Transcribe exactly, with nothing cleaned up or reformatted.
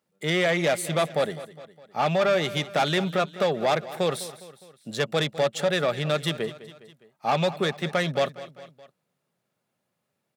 A I ଆସିବା ପରେ ଆମର ଏହି ତାଲିମପ୍ରାପ୍ତ ୱାର୍କଫୋର୍ସ ଯେପରି ପଛରେ ରହି ନଯିବେ, ଆମକୁ ଏଥିପାଇଁ ବର୍